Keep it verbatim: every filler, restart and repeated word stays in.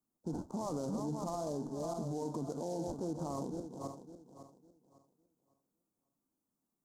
His father retired to work on the Old State House.